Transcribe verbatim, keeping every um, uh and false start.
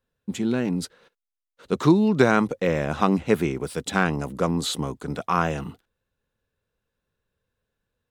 empty lanes. The cool, damp air hung heavy with the tang of gun smoke and iron.